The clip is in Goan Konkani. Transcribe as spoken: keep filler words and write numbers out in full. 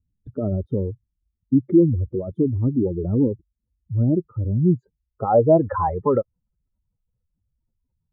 काळाचो इतलो म्हत्वाचो भाग वगडावप म्हळ्यार खऱ्यांनीच काळजार घाय पडप.